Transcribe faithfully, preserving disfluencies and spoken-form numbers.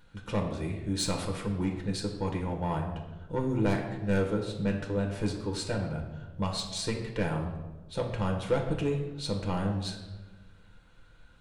and clumsy who suffer from weakness of body or mind, or who lack nervous, mental and physical stamina, must sink down, sometimes rapidly, sometimes